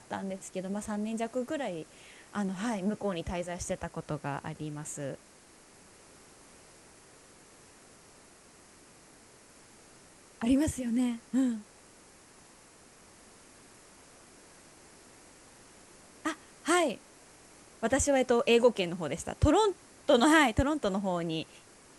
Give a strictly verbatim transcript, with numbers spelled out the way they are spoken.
たんですけど、まあ、さんねん弱ぐらいあの、はい、向こうに滞在してたことがあります。ありますよね。うん。あ、はい。私は、えっと、英語圏の方でした。トロントの、はい、トロントの方に